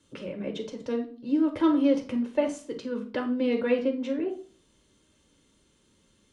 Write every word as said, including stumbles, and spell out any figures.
Okay, Major Tifto, you have come here to confess that you have done me a great injury?